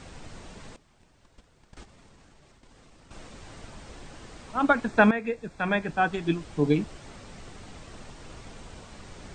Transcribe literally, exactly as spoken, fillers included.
हाँ, बट समय के समय के साथ ये विलुप्त हो गई।